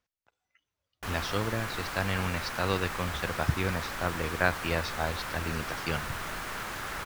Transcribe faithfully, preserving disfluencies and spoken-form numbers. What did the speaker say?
Las obras están en un estado de conservación estable gracias a esta limitación.